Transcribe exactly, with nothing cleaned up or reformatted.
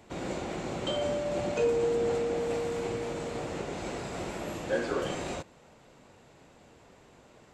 Entering.